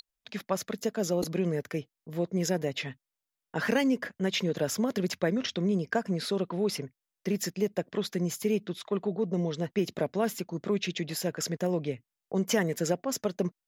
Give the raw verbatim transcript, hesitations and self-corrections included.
в паспорте оказалась брюнеткой. Вот незадача. Охранник начнет рассматривать, поймет, что мне никак не сорок восемь. тридцать лет так просто не стереть, тут сколько угодно можно петь про пластику и прочие чудеса косметологии. Он тянется за паспортом,